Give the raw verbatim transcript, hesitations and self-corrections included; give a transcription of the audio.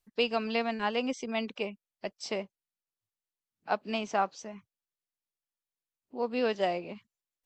पे गमले बना लेंगे सीमेंट के अच्छे, अपने हिसाब से, वो भी हो जाएंगे।